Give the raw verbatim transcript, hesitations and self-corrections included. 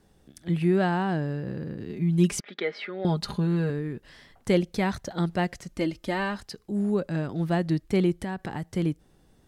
lieu à euh, une explication entre euh, telle carte impacte telle carte, ou euh, on va de telle étape à telle étape.